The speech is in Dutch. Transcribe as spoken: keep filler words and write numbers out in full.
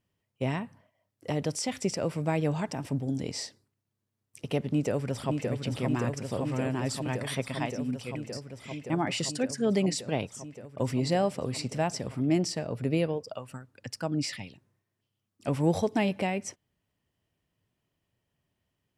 Ja, uh, dat zegt iets over waar jouw hart aan verbonden is. Ik heb het niet over dat grapje wat je een keer maakt of over een uitspraak, een gekkigheid die je een keer doet. Ja, maar als je structureel dingen spreekt, over jezelf, over je situatie, over mensen, over de wereld, over het kan me niet schelen. Over hoe God naar je kijkt.